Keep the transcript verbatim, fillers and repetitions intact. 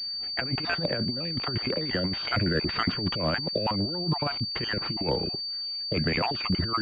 and again at nine thirty a m Saturday Central Time on Worldwide K F U O. It may also be heard